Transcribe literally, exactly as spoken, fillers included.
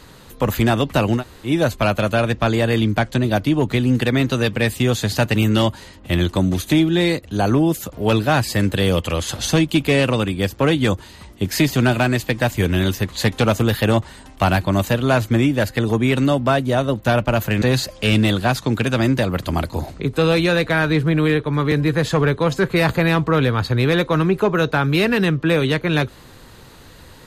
por fin adopta algunas medidas para tratar de paliar el impacto negativo que el incremento de precios está teniendo en el combustible, la luz o el gas, entre otros. Soy Quique Rodríguez. Por ello, existe una gran expectación en el sector azulejero para conocer las medidas que el Gobierno vaya a adoptar para frenar en el gas, concretamente, Alberto Marco. Y todo ello de cara a disminuir, como bien dices, sobrecostes que ya generan problemas a nivel económico, pero también en empleo, ya que en la